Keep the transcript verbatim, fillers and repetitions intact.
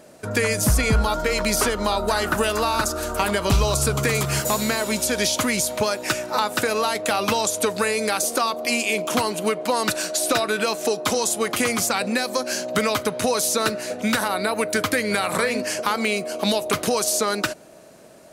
Then seeing my babies and my wife realize I never lost a thing. I'm married to the streets, but I feel like I lost the ring. I stopped eating crumbs with bums, started a full course with kings. I never been off the porch, son. Nah, not with the thing, not ring. I mean, I'm off the porch, son.